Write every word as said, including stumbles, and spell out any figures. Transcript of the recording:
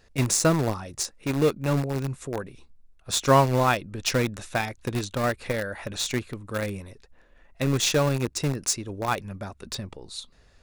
In some lights he looked no more than forty. A strong light betrayed the fact that his dark hair had a streak of gray in it, and was showing a tendency to whiten about the temples.